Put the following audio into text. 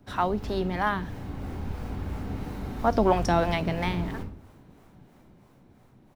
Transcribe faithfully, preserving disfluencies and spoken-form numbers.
เขาอีกทีไหมล่ะว่าตกลงจะเอายังไงกันแน่